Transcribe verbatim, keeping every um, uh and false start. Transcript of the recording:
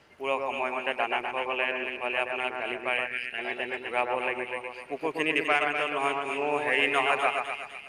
পুরো সময়মতে দানা খুৱাবলৈ নহ'লে আপোনাৰ গালি পাৰে টাইমে টাইমে ঘূৰাব লাগিব কুকুৰখিনি ডিপাৰ্টমেণ্টত নহয় কোনো হেৰি নহয়